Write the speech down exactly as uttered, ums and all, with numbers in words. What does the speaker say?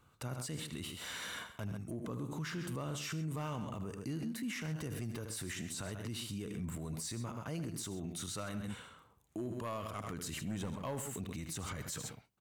Tatsächlich, an den Opa gekuschelt war es schön warm, aber irgendwie scheint der Winter zwischenzeitlich hier im Wohnzimmer eingezogen zu sein. Opa rappelt sich mühsam auf und geht zur Heizung.